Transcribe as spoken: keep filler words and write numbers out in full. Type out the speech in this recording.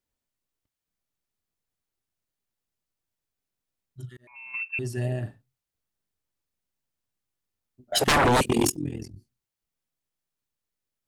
Pois é, é isso mesmo.